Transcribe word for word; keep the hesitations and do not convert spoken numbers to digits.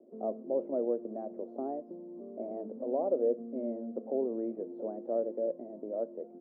Uh, most of my work in natural science, and a lot of it in the polar regions, so Antarctica and the Arctic.